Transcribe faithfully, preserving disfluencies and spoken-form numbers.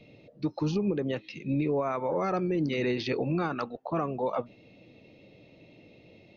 Dukuzumuremyi ati “Ntiwaba waramenyereje umwana gukora ngo abyumve.